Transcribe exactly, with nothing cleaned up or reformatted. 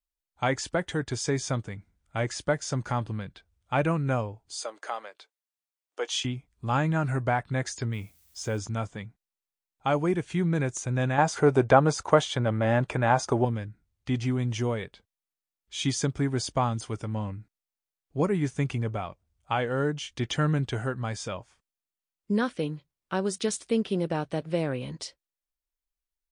I expect her to say something, I expect some compliment, I don't know, some comment. But she, lying on her back next to me, says nothing. I wait a few minutes and then ask her the dumbest question a man can ask a woman: did you enjoy it? She simply responds with a moan. What are you thinking about? I urge, determined to hurt myself. Nothing, I was just thinking about that variant.